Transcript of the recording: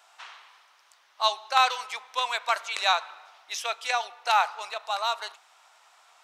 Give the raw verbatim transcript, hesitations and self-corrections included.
Altar onde o pão é partilhado. Isso aqui é altar, onde a palavra de